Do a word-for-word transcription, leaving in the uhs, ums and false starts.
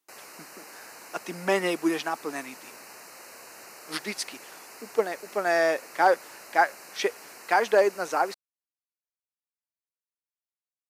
A tým menej budeš naplnený tým. Vždycky. Úplne, úplne, ka, ka, vše, každá jedna závislosť